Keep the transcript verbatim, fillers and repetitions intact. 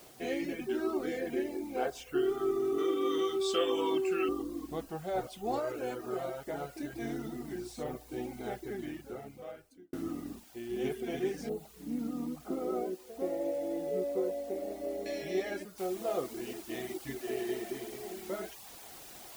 hated doing, that's true, so true. But perhaps whatever I've got to do is something that can be done by two. If it isn't you could say, you could say, yes, it's a lovely day today. But